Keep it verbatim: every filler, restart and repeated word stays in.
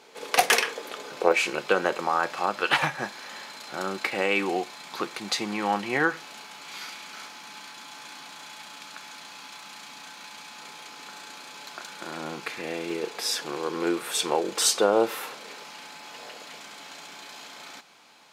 Probably shouldn't have done that to my iPod, but okay, we'll click continue on here. Okay, it's going to remove some old stuff.